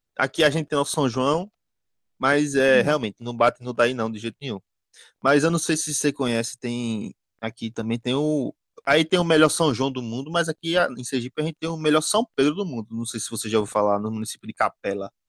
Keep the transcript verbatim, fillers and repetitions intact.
Aqui a gente tem o São João, mas é hum. realmente não bate no daí não, de jeito nenhum. Mas eu não sei se você conhece, tem aqui também tem o... Aí tem o melhor São João do mundo, mas aqui em Sergipe a gente tem o melhor São Pedro do mundo. Não sei se você já ouviu falar no município de Capela.